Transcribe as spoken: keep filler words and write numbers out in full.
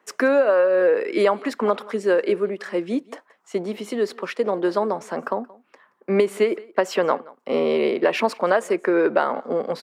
Parce que, euh, et en plus, comme l'entreprise évolue très vite, c'est difficile de se projeter dans deux ans, dans cinq ans, mais c'est passionnant. Et la chance qu'on a, c'est que ben, on, on